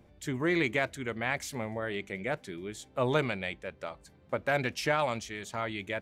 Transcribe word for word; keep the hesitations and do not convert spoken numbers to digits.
to really get to the maximum where you can get to is eliminate that duct. But then the challenge is how you get